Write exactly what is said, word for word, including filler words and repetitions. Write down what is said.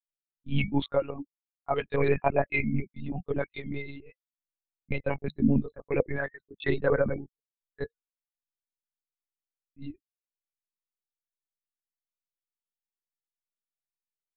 y búscalo. A ver, te voy a dejar la, en mi opinión, con la que me, me trajo a este mundo. O sea, fue la primera que escuché y la verdad me gustó. Es- y